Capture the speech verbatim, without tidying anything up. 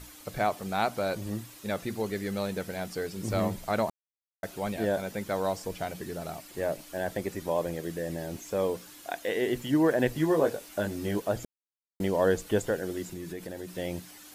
apart from that, but mm-hmm. you know, people will give you a million different answers, and mm-hmm. so I don't have one yet, yeah. and I think that we're all still trying to figure that out. Yeah, and I think it's evolving every day, man. So if you were, and if you were like a new, a new artist just starting to release music and everything,